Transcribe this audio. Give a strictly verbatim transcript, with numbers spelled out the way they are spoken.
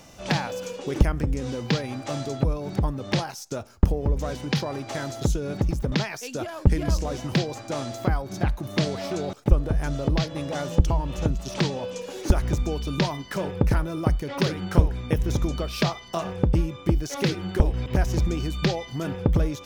As we're camping in the rain, underworld on the blaster, polarized with trolley cans for serve, he's the master. Hidden slice and horse dung, foul tackle for sure. Thunder and the lightning as Tom turns to straw. Zach has bought a long coat, kinda like a great coat. If the school got shot up, he'd be the scapegoat. Passes me his Walkman, plays